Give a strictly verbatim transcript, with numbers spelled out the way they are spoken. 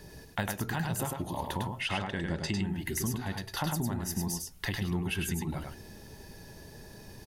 Als bekannter Sachbuchautor schreibt er über Themen wie Gesundheit, Transhumanismus, technologische Singularität.